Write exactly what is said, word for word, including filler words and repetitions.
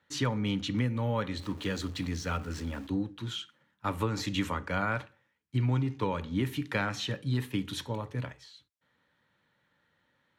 inicialmente menores do que as utilizadas em adultos, avance devagar e monitore eficácia e efeitos colaterais.